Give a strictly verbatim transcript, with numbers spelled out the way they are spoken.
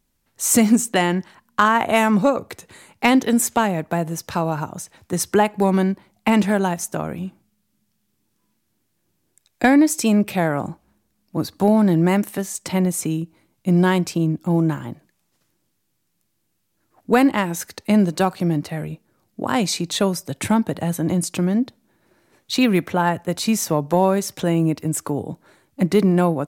Since then, I am hooked and inspired by this powerhouse, this Black woman and her life story. Ernestine Carroll was born in Memphis, Tennessee in nineteen oh nine. When asked in the documentary why she chose the trumpet as an instrument, she replied that she saw boys playing it in school and didn't know what